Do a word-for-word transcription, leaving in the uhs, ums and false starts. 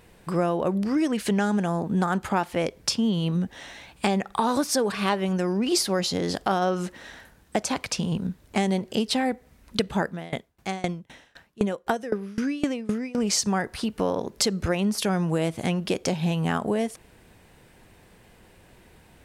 grow a really phenomenal nonprofit team and also having the resources of a tech team and an H R department and, you know, other really, really smart people to brainstorm with and get to hang out with.